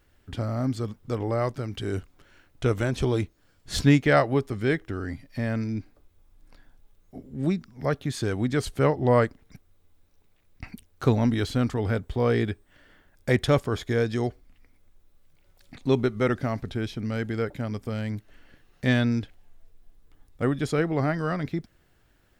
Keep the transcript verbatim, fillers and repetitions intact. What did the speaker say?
times that, that allowed them to to eventually sneak out with the victory. And we, like you said, we just felt like Columbia Central had played a tougher schedule, a little bit better competition, maybe, that kind of thing. And they were just able to hang around and keep